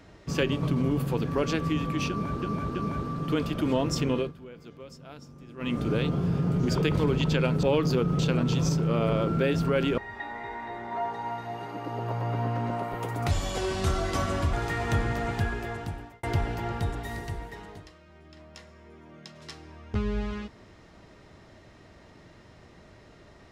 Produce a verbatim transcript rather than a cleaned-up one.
Decided to move for the project execution, twenty-two months in order to have the bus as it is running today, with technology challenge, all the challenges uh, based really on